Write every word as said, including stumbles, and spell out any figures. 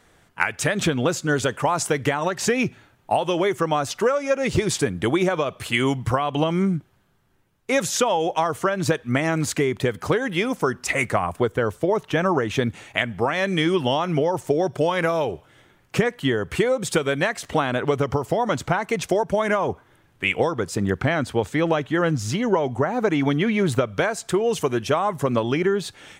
Attention listeners across the galaxy, all the way from Australia to Houston, do we have a pube problem? If so, our friends at Manscaped have cleared you for takeoff with their fourth generation and brand new Lawnmower four point oh. Kick your pubes to the next planet with a Performance Package four point oh. The orbits in your pants will feel like you're in zero gravity when you use the best tools for the job from the leaders